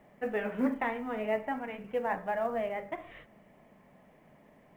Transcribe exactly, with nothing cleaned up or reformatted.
বেরোনোর টাইম হয়ে গেছে, আমার এদিকে ভাত বাড়াও হয়ে গেছে।